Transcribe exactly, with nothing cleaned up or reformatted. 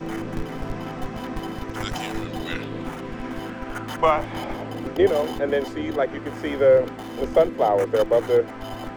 I can't remember where. But, you know, and then see, like you can see the, the sunflowers. They're above the,